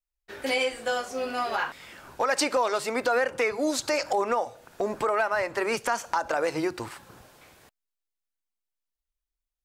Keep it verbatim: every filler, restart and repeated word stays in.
tres, dos, uno, va. Hola chicos, los invito a ver Te Guste o No, un programa de entrevistas a través de YouTube.